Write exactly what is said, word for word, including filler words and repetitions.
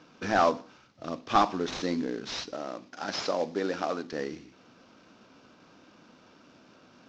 have uh, popular singers. Uh, I saw Billie Holiday